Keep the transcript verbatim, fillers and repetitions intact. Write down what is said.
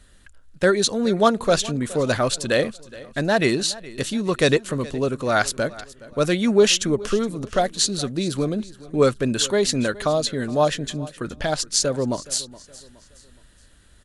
There is only one question before the House today, and that is, if you look at it from a political aspect, whether you wish to approve of the practices of these women who have been disgracing their cause here in Washington for the past several months.